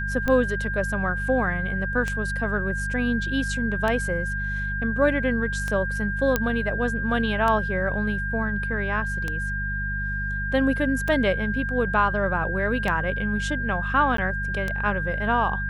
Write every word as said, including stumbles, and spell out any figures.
Suppose it took us somewhere foreign, and the purse was covered with strange Eastern devices, embroidered in rich silks, and full of money that wasn't money at all here, only foreign curiosities. Then we couldn't spend it, and people would bother about where we got it, and we shouldn't know how on earth to get it out of it at all.